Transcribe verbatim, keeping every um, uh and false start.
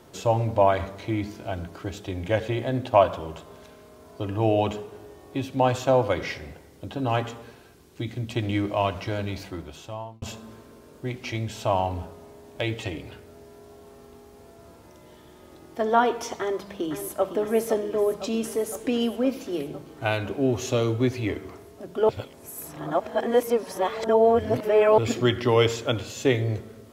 A song by Keith and Christine Getty entitled "The Lord is My Salvation." And tonight we continue our journey through the Psalms, reaching Psalm eighteen. The light and peace of the risen Lord Jesus be with you. And also with you. Let us rejoice and sing